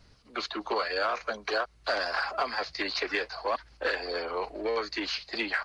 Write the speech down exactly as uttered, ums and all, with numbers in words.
قفتو كوهيا رنقا أم هفتي كديتها وفدي شتريها